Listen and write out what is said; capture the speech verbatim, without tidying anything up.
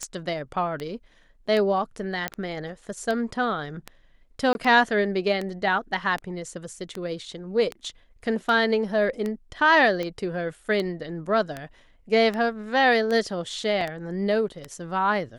rest of their party, they walked in that manner for some time, till Catherine began to doubt the happiness of a situation which, confining her entirely to her friend and brother, gave her very little share in the notice of either.